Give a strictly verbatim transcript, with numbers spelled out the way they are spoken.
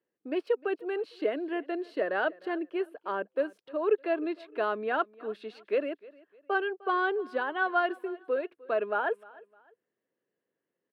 مےٚ چھ پٔتمین شین ریتن شراب چنہٕ کس عادتس ٹھور کرنٕچ کامیاب کوشش کٔرتھ پنن پان جاناوار سٕنٛدۍ پٲٹھۍ پرواز